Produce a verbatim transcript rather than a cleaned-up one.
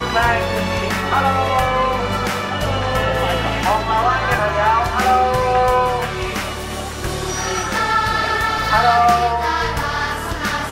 Alo. Một màu anh cho thời gian. Alo. Alo.